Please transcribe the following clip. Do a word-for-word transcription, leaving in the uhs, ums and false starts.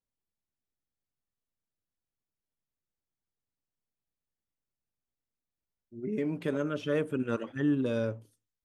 ويمكن انا شايف ان رحيل